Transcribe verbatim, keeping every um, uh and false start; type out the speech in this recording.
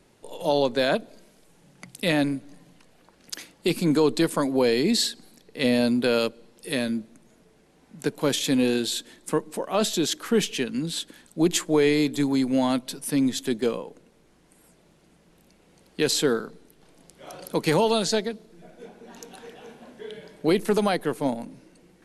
all of that. And it can go different ways. And uh, and the question is, for, for us as Christians, which way do we want things to go? Yes, sir. Okay, hold on a second. Wait for the microphone.